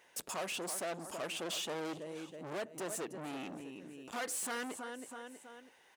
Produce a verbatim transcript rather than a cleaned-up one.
It's partial sun, partial shade. What does it mean? Part sun